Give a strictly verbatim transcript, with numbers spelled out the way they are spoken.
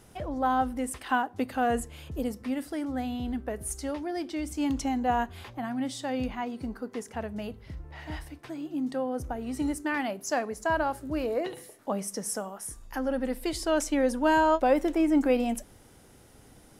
I love this cut because it is beautifully lean but still really juicy and tender, and I'm going to show you how you can cook this cut of meat perfectly indoors by using this marinade. So we start off with oyster sauce, a little bit of fish sauce here as well. Both of these ingredients